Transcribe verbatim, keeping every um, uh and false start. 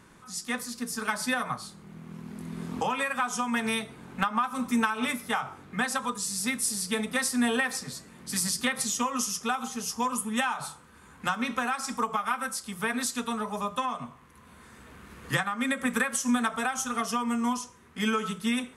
Τις σκέψεις και της εργασίας μας. Όλοι οι εργαζόμενοι να μάθουν την αλήθεια μέσα από τη συζήτηση στις γενικές συνελεύσεις, στις συσκέψεις σε όλους τους κλάδους και στους χώρους δουλειάς. Να μην περάσει η προπαγάνδα της κυβέρνησης και των εργοδοτών. Για να μην επιτρέψουμε να περάσουν στους εργαζόμενους η λογική